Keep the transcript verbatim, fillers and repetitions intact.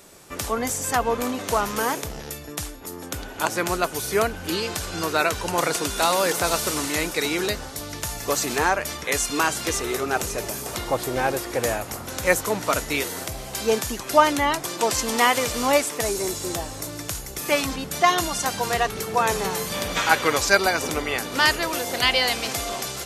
con ese sabor único a mar. Hacemos la fusión y nos dará como resultado esta gastronomía increíble. Cocinar es más que seguir una receta. Cocinar es crear. Es compartir. Y en Tijuana, cocinar es nuestra identidad. Te invitamos a comer a Tijuana. A conocer la gastronomía más revolucionaria de México.